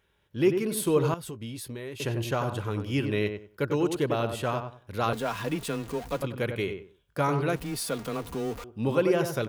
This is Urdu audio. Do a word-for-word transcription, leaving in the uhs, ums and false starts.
لیکن سولہ سو بیس میں شہنشاہ جہانگیر نے کٹوچ کے بادشاہ راجہ ہری چند کو قتل کر کے کانگڑا کی سلطنت کو مغلیہ سلطنت